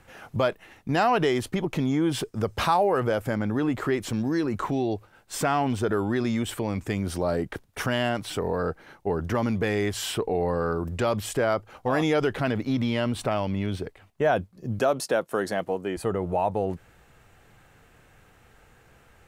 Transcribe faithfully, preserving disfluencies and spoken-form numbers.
But nowadays, people can use the power of F M and really create some really cool sounds that are really useful in things like trance or, or drum and bass or dubstep or any other kind of E D M style music. Yeah, dubstep, for example, the sort of wobble